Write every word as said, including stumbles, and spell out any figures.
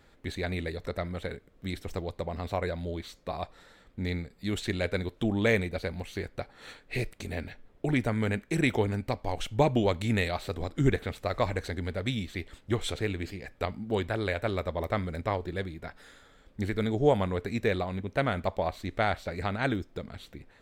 ja niille, jotka tämmöisen viisitoista vuotta vanhan sarjan muistaa, niin just silleen, että niinku tulee niitä semmosia, että hetkinen, oli tämmöinen erikoinen tapaus Papua Guineassa tuhatyhdeksänsataakahdeksankymmentäviisi, jossa selvisi, että voi tällä ja tällä tavalla tämmöinen tauti levitä. Ja sitten on niinku huomannut, että itsellä on niinku tämän tapaisia päässä ihan älyttömästi.